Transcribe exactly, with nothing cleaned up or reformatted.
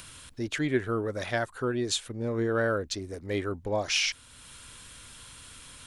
They treated her with a half-courteous familiarity that made her blush.